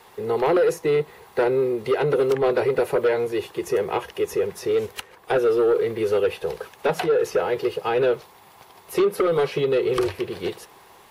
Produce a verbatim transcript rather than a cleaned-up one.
normale S D, dann die anderen Nummern dahinter verbergen sich G C M acht, G C M zehn, also so in diese Richtung. Das hier ist ja eigentlich eine zehn Zoll Maschine, ähnlich wie die G C